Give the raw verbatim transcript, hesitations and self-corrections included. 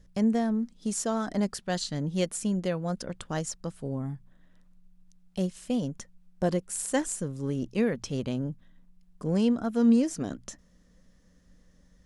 In them, he saw an expression he had seen there once or twice before, a faint but excessively irritating gleam of amusement.